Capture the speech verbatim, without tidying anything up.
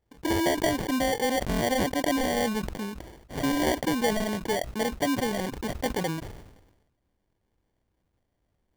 സൂര്യദാസിന്റെ ഒരു ആരാധകനായ ബുദ്ധി സന്യാസി ജനനക്ക് നൃത്തം ചെയ്യാൻ ഇഷ്ടപ്പെടുന്നു.